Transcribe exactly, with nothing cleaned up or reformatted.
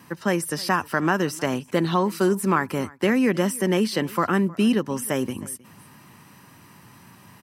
place to shop for Mother's Day than Whole Foods Market. They're your destination for unbeatable savings.